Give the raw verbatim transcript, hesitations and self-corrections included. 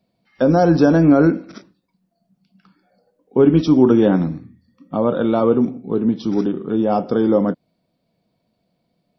എന്നാൽ ജനങ്ങൾ ഒരുമിച്ചു കൂടുകയാണ്. അവർ എല്ലാവരും ഒരുമിച്ചുകൂടി ഒരു യാത്രയിലോ